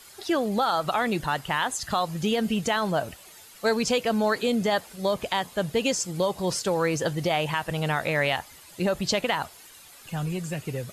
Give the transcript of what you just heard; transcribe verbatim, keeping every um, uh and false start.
You'll love our new podcast called the D M V Download, where we take a more in-depth look at the biggest local stories of the day happening in our area. We hope you check it out. County Executive